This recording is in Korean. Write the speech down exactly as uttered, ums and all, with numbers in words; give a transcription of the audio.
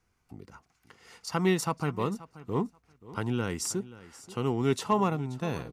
삼일사팔 번 어? 바닐라 아이스? 저는 오늘 처음 알았는데